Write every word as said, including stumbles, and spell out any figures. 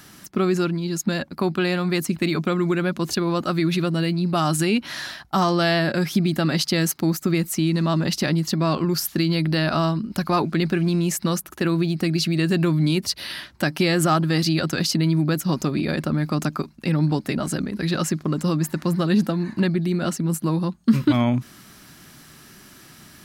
provizorní, že jsme koupili jenom věci, které opravdu budeme potřebovat a využívat na denní bázi, ale chybí tam ještě spoustu věcí, nemáme ještě ani třeba lustry někde a taková úplně první místnost, kterou vidíte, když vyjdete dovnitř, tak je za dveří a to ještě není vůbec hotový a je tam jako tak jenom boty na zemi, takže asi podle toho byste poznali, že tam nebydlíme asi moc dlouho. No.